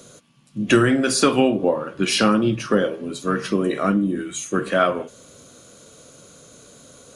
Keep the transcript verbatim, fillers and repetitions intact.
During the Civil War, the Shawnee Trail was virtually unused for cavalry.